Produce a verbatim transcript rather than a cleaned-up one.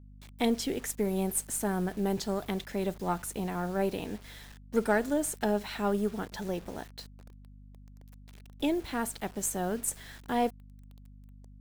and to experience some mental and creative blocks in our writing, regardless of how you want to label it. In past episodes, I've